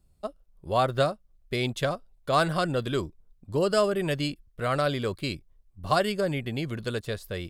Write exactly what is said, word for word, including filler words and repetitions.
వార్ధా, పేంచ, కాన్హాన్ నదులు గోదావరి నదీ ప్రాణాళిలోకి భారీగా నీటిని విడుదల చేస్తాయి.